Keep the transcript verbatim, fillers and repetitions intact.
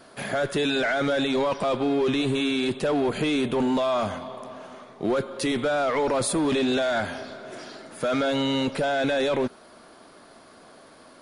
صحة العمل وقبوله توحيد الله واتباع رسول الله، فمن كان يرجو